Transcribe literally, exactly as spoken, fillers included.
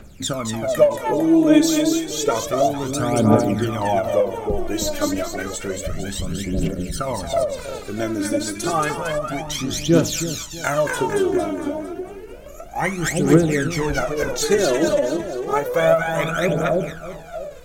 Time you've got all this stuff all the time that you do know I've got all this coming up next week and this on and so on. And then there's this time which is just out of the way. I used to really enjoy that until I found an